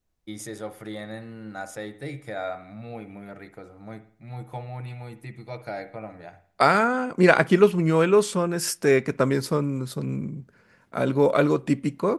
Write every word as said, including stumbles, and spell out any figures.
y se sofríen en aceite y queda muy, muy rico. Es muy, muy común y muy típico acá de Colombia. Ah, mira, aquí los buñuelos son este, que también son, son algo, algo típico.